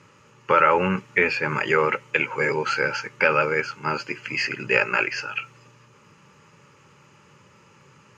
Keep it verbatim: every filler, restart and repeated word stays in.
Para un S mayor, el juego se hace cada vez más difícil de analizar.